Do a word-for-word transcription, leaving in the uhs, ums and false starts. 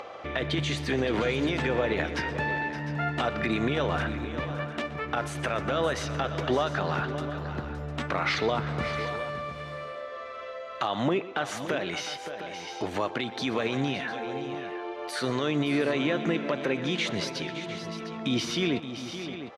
Отечественной войне говорят: отгремела, отстрадалась, отплакала, прошла. А мы остались, вопреки войне, ценой невероятной по трагичности и силе